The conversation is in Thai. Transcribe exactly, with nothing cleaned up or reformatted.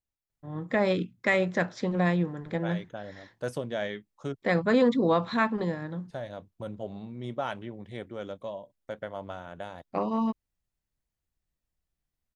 อ๋อไกลไกลจากเชียงรายอยู่เหมือนกันไกลนะไกลครับแต่ส่วนใหญ่คือแต่ก็ยังถือว่าภาคเหนือเนาะใช่ครับเหมือนผมมีบ้านที่กรุงเทพด้วยแล้วก็ไปไปมามาๆได้อ๋อ